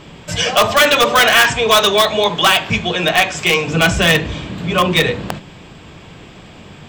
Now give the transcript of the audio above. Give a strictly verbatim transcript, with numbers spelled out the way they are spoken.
A friend of a friend asked me why there weren't more black people in the X Games, and I said, you don't get it.